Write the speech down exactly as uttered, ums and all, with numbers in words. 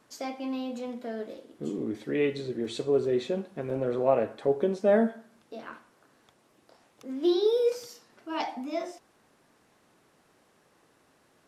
Second age and third age. Ooh, three ages of your civilization. And then there's a lot of tokens there? Yeah. These, right, this